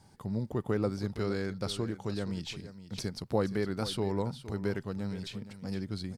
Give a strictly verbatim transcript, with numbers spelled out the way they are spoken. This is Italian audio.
comunque quella ad esempio de, da soli o con gli amici, nel senso puoi bere da solo, puoi bere con gli amici, meglio di così.